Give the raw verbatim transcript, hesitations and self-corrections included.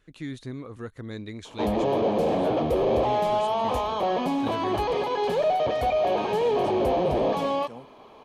accused him of recommending slavish persecution.